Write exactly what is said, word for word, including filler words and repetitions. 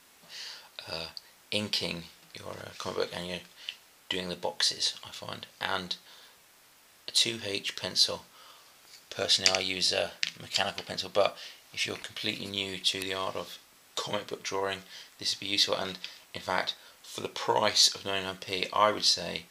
uh, inking your uh, comic book and you're doing the boxes, I find, and a two H pencil. Personally, I use a mechanical pencil, but if you're completely new to the art of comic book drawing, this would be useful. And in fact, for the price of ninety-nine p, I would say